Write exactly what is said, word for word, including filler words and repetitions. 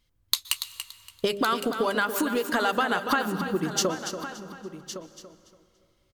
Ekpankukwo na food wey Calabar na five people dey chop.